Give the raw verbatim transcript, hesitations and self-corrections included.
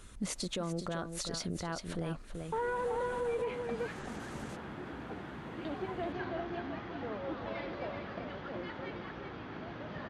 Mister John Mister glanced John at him doubtfully. doubtfully.